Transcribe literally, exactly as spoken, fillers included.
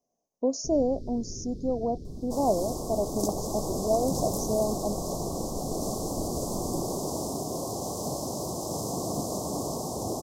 Posee un sitio web privado para que los afiliados accedan al